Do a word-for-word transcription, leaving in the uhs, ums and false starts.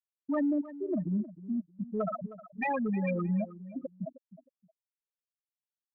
When the wind blows,